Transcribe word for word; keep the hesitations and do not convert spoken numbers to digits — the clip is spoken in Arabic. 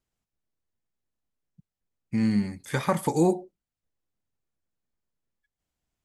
مم. في حرف او.